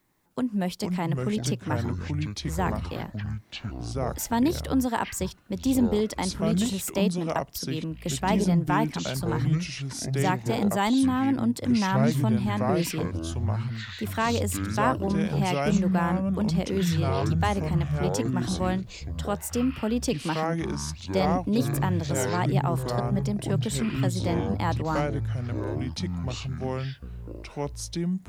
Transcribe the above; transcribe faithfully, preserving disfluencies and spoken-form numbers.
und möchte und keine, möchte Politik, keine machen, Politik sagt machen, er. Sagt es war nicht er. unsere Absicht, mit diesem so, Bild ein politisches Statement abzugeben, geschweige denn Wahlkampf zu machen, sagt er in seinem Namen und im Namen von Herrn Özil. Die Frage ist, warum Herr Gündogan und Herr Özil, die beide keine Politik machen wollen, trotzdem Politik machen. Denn nichts anderes war ihr Auftritt mit dem türkischen Präsidenten Erdogan. Die beide keine Politik machen wollen, trotzdem